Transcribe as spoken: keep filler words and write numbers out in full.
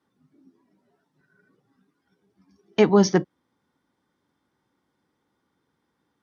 It was the